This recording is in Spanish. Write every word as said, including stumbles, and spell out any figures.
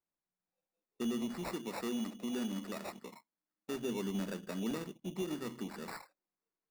El edificio posee un estilo neoclásico, es de volumen rectangular y tiene dos pisos.